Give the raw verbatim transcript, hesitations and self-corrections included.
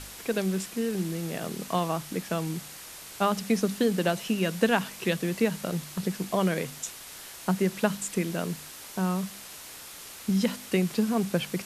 Den beskrivningen av att liksom, ja, att det finns något fint i det, att hedra kreativiteten, att liksom honor it, att ge plats till den. Ja. Jätteintressant perspektiv.